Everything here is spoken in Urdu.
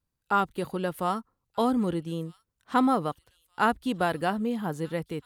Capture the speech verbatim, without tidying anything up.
آپ کے خلفاء اور مریدین ہمہ وقت آپ کی بارگاہ میں حاضر رہتے